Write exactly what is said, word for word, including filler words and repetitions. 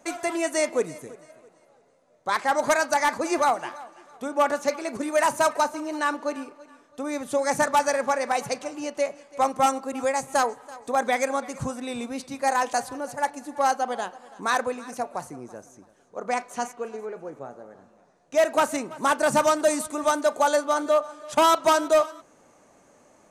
দেখতে নিয়ে যে করেছে পাকা বখরার জায়গা খুঁজি পাও না তুই মোটরসাইকেলে ঘুরি বেড়াচ্ছাও ক্রসিং এর নাম করি তুমি চৌগাছার বাজারের পরে বাইসাইকেল নিয়েতে পং পং করি বেড়াচ্ছাও তোমার ব্যাগের মধ্যে খুঁজলি লিপস্টিক আর আলটা শুনো ছাড়া কিছু পাওয়া যাবে না মার বলি কি সব ক্রসিং এ যাচ্ছি ওর ব্যাগ সার্চ করলি বলে বই পাওয়া যাবে না কের ক্রসিং মাদ্রাসা বন্ধ স্কুল বন্ধ কলেজ বন্ধ সব বন্ধ